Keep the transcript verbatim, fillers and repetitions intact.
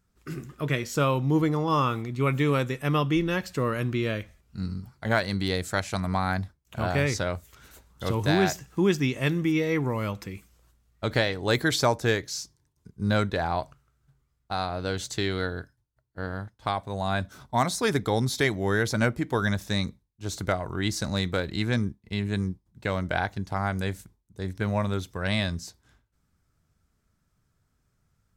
Okay, so moving along, do you want to do uh, the M L B next or N B A? Mm, I got N B A fresh on the mind. Okay, uh, so so who that. is who is the N B A royalty? Okay, Lakers Celtics, no doubt. Uh, those two are are top of the line. Honestly, the Golden State Warriors. I know people are going to think just about recently, but even even going back in time, they've they've been one of those brands.